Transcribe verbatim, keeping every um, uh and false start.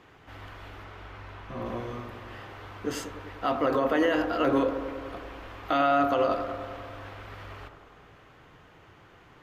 Oh. Terus apa lagu apa aja? Lagu uh, kalau